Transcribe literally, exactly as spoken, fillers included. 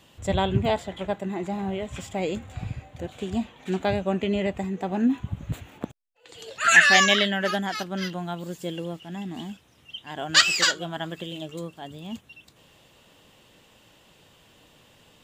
चला लेन और सेटर करते ना जहाँ हो चेष्टाई तो ठीक है नौका के कंटिन्यू रे तहन तबन ना और फाइनली नोडे दो ना तबन बोंगा बुरु चालू आकना न और ओना खातिर गे मारा बेटी लिंग अगु का दिया